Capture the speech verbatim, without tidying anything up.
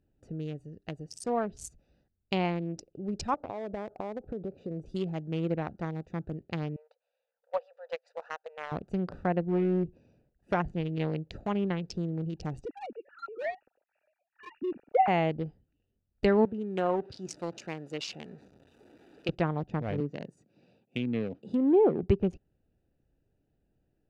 to me as a, as a source. And we talked all about all the predictions he had made about Donald Trump and, and what he predicts will happen now. It's incredibly fascinating. You know, in twenty nineteen when he testified, he said there will be no peaceful transition if Donald Trump right. loses. He knew. He knew because